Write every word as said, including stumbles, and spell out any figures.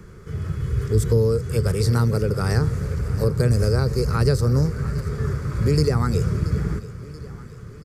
उसको एक हरीश नाम का लड़का आया और कहने लगा कि आजा सोनू बीड़ी ले आवांगे।